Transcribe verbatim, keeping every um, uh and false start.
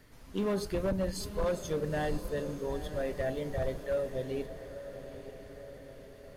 He was given his first juvenile film roles by Italian director Valerio Mazzini.